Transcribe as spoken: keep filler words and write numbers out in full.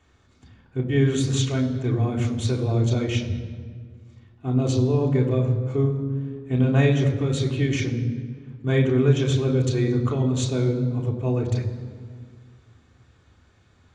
abuse the strength derived from civilization, and as a lawgiver who, in an age of persecution, made religious liberty the cornerstone of a polity.